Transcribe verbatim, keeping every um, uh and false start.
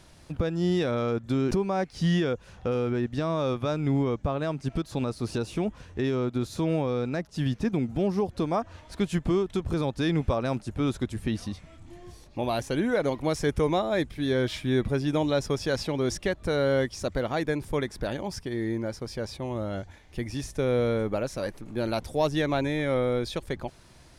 Compagnie euh, de Thomas qui euh, eh bien, euh, va nous parler un petit peu de son association et euh, de son euh, activité. Donc bonjour Thomas, est-ce que tu peux te présenter et nous parler un petit peu de ce que tu fais ici? Bon bah salut, donc moi c'est Thomas et puis euh, je suis président de l'association de skate euh, qui s'appelle Ride and Fall Experience, qui est une association euh, qui existe, euh, bah là ça va être bien la troisième année euh, sur Fécamp.